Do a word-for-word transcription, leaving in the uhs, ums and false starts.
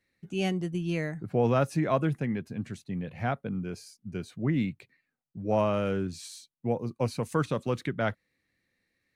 at the end of the year. Well, that's the other thing that's interesting that happened this this week was, well, so first off, let's get back